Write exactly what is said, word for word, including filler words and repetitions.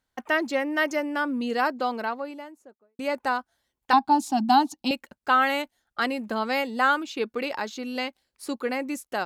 आतां जेन्ना जेन्ना मीरा दोंगरा वयल्यान सकयल येता ताका सदांच एक काळें आनी धवें लांब शेंपडी आशिल्लें सुकणें दिसता.